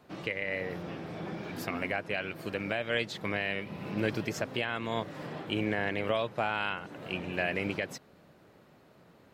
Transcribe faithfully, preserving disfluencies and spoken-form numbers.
Che sono legati al food and beverage, come noi tutti sappiamo in, in Europa il, le indicazioni